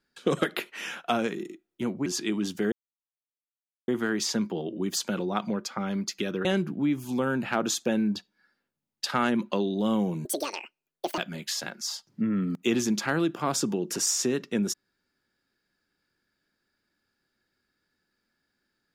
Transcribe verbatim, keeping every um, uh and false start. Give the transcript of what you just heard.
took. Uh, you know, we, it was very, very, very simple. We've spent a lot more time together, and we've learned how to spend time alone together, if that makes sense. Mm. It is entirely possible to sit in the